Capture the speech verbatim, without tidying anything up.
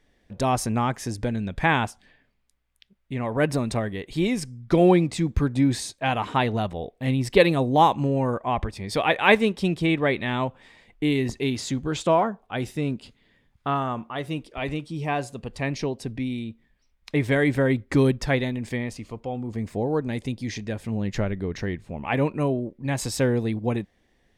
Dawson Knox has been in the past, you know, a red zone target, he's going to produce at a high level, and he's getting a lot more opportunities. So I, I think Kincaid right now is a superstar. I think, um, I think, I think he has the potential to be a very, very good tight end in fantasy football moving forward, and I think you should definitely try to go trade for him. I don't know necessarily what it